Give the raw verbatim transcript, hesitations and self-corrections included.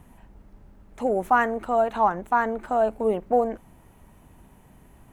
ถูฟันเคยถอนฟันเคยขูดหินปูน